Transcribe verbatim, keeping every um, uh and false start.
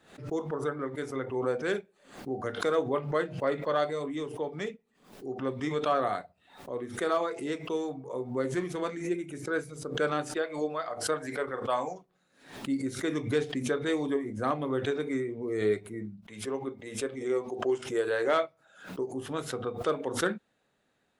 Four percent लड़के select हो रहे थे, वो घटकर अब वन पॉइंट फाइव पर आ गए और ये उसको अपनी उपलब्धि बता रहा है। और इसके अलावा एक तो वैसे भी समझ लीजिए कि किस तरह से सत्यानाश किया कि वो मैं अक्सर जिक्र करता हूँ कि इसके जो गेस्ट टीचर थे वो जो एग्जाम में बैठे थे कि, कि टीचरों को टीचर की जगह उनको पोस्ट किया जाएगा, तो उसमें सतहत्तर परसेंट